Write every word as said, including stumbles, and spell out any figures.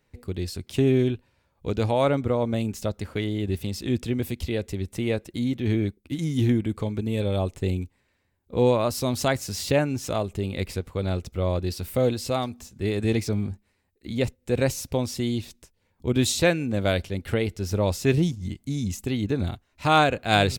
och det är så kul. Och du har en bra mängdstrategi. Det finns utrymme för kreativitet i, du, i hur du kombinerar allting. Och som sagt så känns allting exceptionellt bra. Det är så följsamt. Det, det är liksom jätteresponsivt. Och du känner verkligen Kratos raseri i striderna. Här är